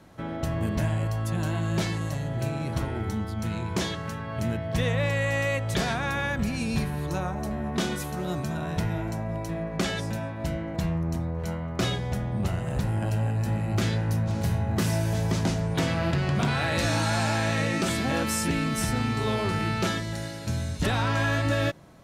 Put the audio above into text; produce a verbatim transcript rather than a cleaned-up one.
The nighttime he holds me, in the daytime he flies from my eyes. My eyes, my eyes have seen some glory. Diamond